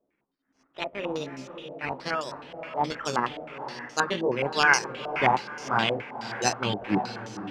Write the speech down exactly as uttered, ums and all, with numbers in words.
แคทเธอรีน ไมเคิล และนิโคลัส มักจะถูกเรียกว่า แจ็ค ไมค์ และเมจิ